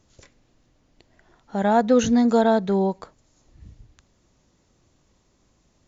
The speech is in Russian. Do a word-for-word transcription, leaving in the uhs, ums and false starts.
радужный городок